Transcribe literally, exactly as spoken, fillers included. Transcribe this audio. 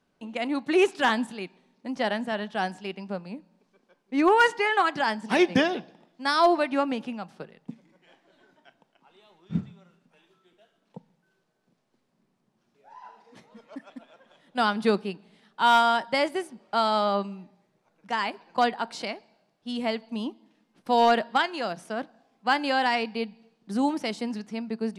Can you please translate? Then Charan started translating for me. You were still not translating. I did. Now, but you're making up for it. Alia, who is your Telugu tutor? No, I'm joking. Uh, there's this um, guy called Akshay. He helped me for one year, sir. One year I did Zoom sessions with him because